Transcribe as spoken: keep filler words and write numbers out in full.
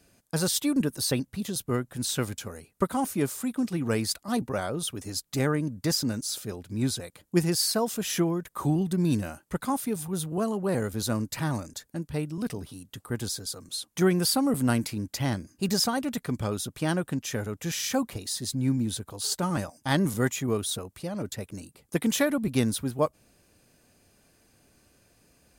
As a student at the Saint Petersburg Conservatory, Prokofiev frequently raised eyebrows with his daring, dissonance-filled music. With his self-assured, cool demeanor, Prokofiev was well aware of his own talent and paid little heed to criticisms. During the summer of nineteen ten, he decided to compose a piano concerto to showcase his new musical style and virtuoso piano technique. The concerto begins with what